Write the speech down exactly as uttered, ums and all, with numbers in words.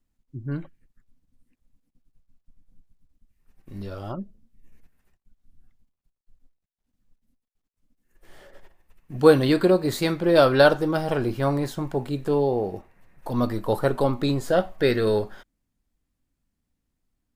Ujú. Ya. Bueno, yo creo que siempre hablar temas de religión es un poquito como que coger con pinzas, pero